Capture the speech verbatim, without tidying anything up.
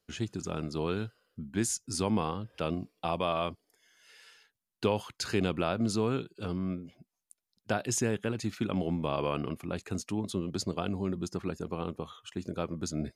Geschichte sein soll, bis Sommer dann aber doch Trainer bleiben soll. Ähm, da ist ja relativ viel am Rumbabern und vielleicht kannst du uns so ein bisschen reinholen, du bist da vielleicht einfach, einfach schlicht und greifend ein bisschen